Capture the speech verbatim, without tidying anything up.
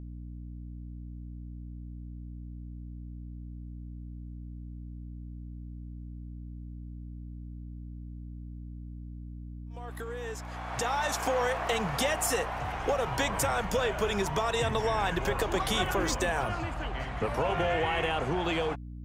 Marker is, dives for it and gets it. What a big-time play, putting his body on the line to pick up a key first down. The Pro Bowl wideout Julio